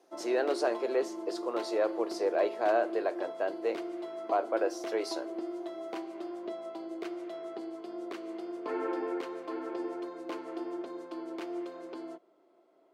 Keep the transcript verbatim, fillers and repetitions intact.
Nacida en Los Ángeles, es conocida por ser ahijada de la cantante Barbra Streisand.